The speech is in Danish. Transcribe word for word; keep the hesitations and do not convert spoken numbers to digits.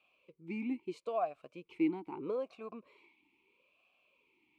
vilde historier fra de kvinder, der er med i klubben.